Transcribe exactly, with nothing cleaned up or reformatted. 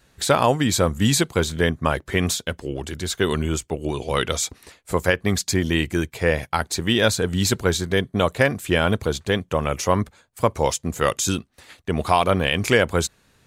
Så afviser vicepræsident Mike Pence at bruge det, det skriver nyhedsbureauet Reuters. Forfatningstillægget kan aktiveres af vicepræsidenten og kan fjerne præsident Donald Trump fra posten før tid. Demokraterne anklager præsidenten